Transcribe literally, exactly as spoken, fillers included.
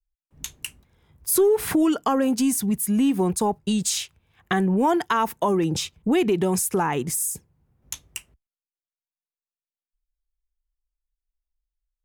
Two full oranges with leaf on top each and one half orange wey dey don slice.